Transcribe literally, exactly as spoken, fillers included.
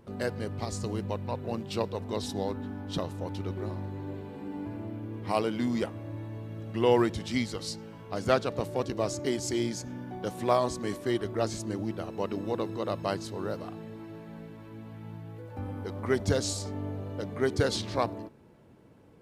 Earth may pass away, but not one jot of God's word shall fall to the ground. Hallelujah. Glory to Jesus. Isaiah chapter forty verse eight says, the flowers may fade, the grasses may wither, but the word of God abides forever. The greatest, the greatest trap